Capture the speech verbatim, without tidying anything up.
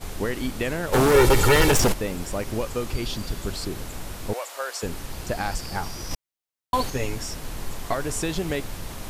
where to eat dinner, or the grandest of things, like what vocation to pursue, or what person to ask out. All things, our decision making